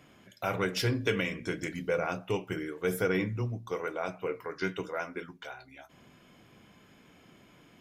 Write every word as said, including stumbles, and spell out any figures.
Ha recentemente deliberato per il referendum correlato al progetto Grande Lucania.